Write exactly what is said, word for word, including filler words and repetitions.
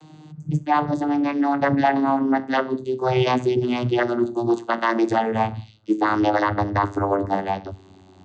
इसका समझना no doubler Mohammad मतलब उसकी कोई ऐसी नहीं है कि अगर उसको कुछ पता भी चल रहा है कि सामने वाला बंदा फ्रॉड कर रहा है तो